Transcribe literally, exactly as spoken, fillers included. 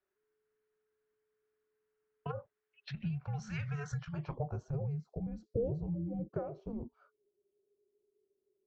Inclusive, recentemente aconteceu isso com meu esposo no, no caixa.